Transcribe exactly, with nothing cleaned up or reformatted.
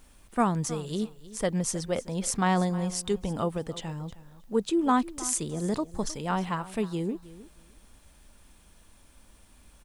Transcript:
"Phronsie," said Missus Whitney, smilingly stooping over the child, "would you like to see a little pussy I have for you?"